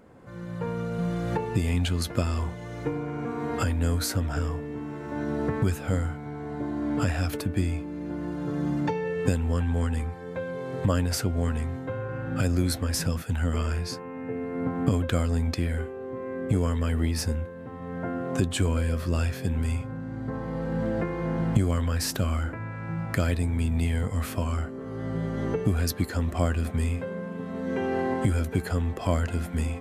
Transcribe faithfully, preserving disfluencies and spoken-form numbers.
The angels bow, I know somehow, with her I have to be. Then one morning, minus a warning, I lose myself in her eyes. Oh, darling dear, you are my reason, the joy of life in me. You are my star, guiding me near or far, who has become part of me. You have become part of me.